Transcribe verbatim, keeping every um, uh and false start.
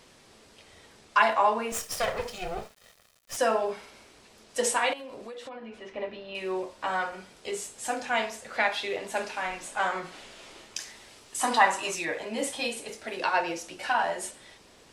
I always start with you. So deciding which one of these is going to be you um, is sometimes a crapshoot and sometimes um, sometimes easier. In this case, it's pretty obvious because